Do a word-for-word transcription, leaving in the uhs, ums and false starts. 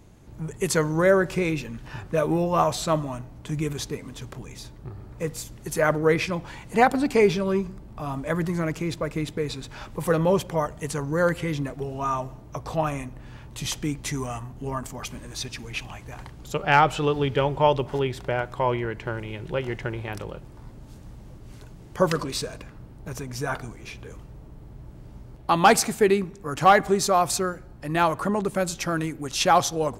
It's a rare occasion that will allow someone to give a statement to police. Mm-hmm. It's, it's aberrational. It happens occasionally. Um, everything's on a case-by-case basis. But for the most part, it's a rare occasion that will allow a client to speak to um, law enforcement in a situation like that. So absolutely don't call the police back, call your attorney and let your attorney handle it. Perfectly said. That's exactly what you should do. I'm Mike Scafidi, a retired police officer and now a criminal defense attorney with Shouse Law Group.